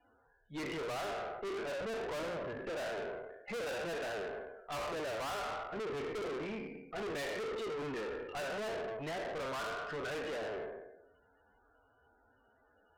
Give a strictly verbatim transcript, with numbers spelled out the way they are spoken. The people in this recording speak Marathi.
येथे वाघ एक अज्ञात कॉलम व्हेक्टर आहे. हे अज्ञात आहे. आपल्याला वाघ आणि व्हेक्टर व्ही आणि मॅट्रिक्सचे मूल्य अज्ञात ज्ञात प्रमाण शोधायचे आहे.